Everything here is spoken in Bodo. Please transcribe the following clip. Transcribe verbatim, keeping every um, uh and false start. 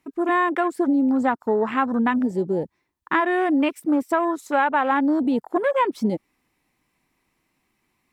फोरा गावसोरनि मुजाखौ हाब्रु नांहोजोबो आरो नेक्स्ट मेचआव सुवाबालानो बेखौनो गानफिनो।